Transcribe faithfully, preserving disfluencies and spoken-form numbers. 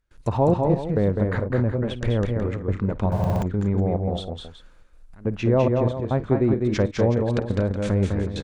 The whole history of the Carboniferous period was written upon gloomy walls, and the geologists likely the hydraulics that the Earth traded